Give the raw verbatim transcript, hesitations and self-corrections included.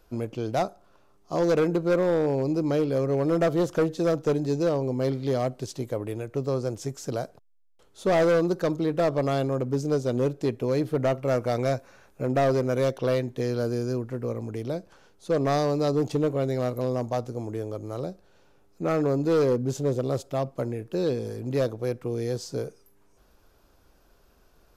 Matilda. அவங்க ரெண்டு பேரும் வந்து மைல் ஒரு ஒன் அண்ட் ஆஃப் இயர்ஸ் கழித்து தான் தெரிஞ்சது அவங்க மைல்ட்லி ஆர்டிஸ்டிக் அப்படின்னு டூ தௌசண்ட் சிக்ஸில். ஸோ அதை வந்து கம்ப்ளீட்டாக அப்போ நான் என்னோடய பிஸ்னஸை நிறுத்திட்டு, ஒய்ஃபு டாக்டராக இருக்காங்க, ரெண்டாவது நிறையா கிளைண்ட்டு அது இது விட்டுட்டு வர முடியல. ஸோ நான் வந்து அதுவும் சின்ன குழந்தைங்களா இருக்கலாம் நான் பார்த்துக்க முடியுங்கிறதுனால நான் வந்து பிஸ்னஸ் எல்லாம் ஸ்டாப் பண்ணிவிட்டு இந்தியாவுக்கு போய் டூ இயர்ஸு